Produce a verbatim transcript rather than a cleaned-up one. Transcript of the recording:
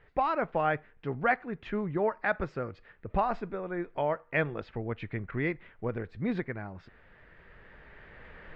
Spotify directly to your episodes. The possibilities are endless for what you can create, whether it's music analysis,